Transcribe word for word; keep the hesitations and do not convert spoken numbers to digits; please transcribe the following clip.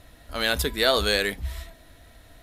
I mean, I took the elevator.